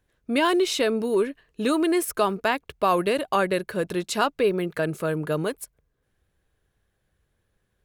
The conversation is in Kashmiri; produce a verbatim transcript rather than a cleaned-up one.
میانہِ شیمبور لِیومِنس کمپیکٹ پوڈر آرڈرٕ خٲطرٕ چھا پیمیٚنٹ کنفٔرم گٔمٕژ؟